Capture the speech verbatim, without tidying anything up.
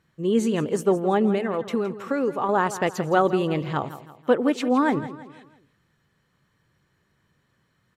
Magnesium is the one mineral to improve all aspects of well-being and health. But which one?